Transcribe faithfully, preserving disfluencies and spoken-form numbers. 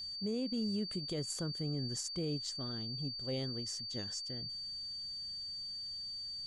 Maybe you could get something in the stage line, he blandly suggested.